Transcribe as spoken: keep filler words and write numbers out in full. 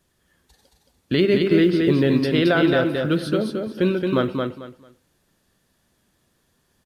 Lediglich in den Tälern der Flüsse findet man